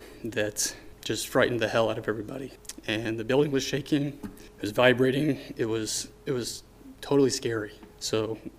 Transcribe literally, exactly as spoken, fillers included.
that just frightened the hell out of everybody. And the building was shaking, it was vibrating, it was, it was totally scary. So